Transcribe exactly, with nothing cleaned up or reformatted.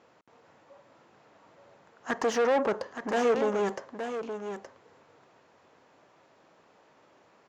А ты же робот, да или нет? Да или нет?